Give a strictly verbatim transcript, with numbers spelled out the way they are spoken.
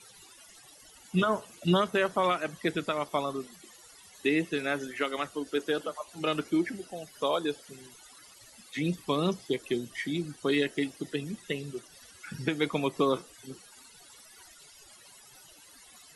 Não, não, você ia falar, é porque você tava falando desse, né? Ele joga mais pelo P C. Eu tava lembrando que o último console, assim, de infância que eu tive foi aquele Super Nintendo. Você vê como eu tô.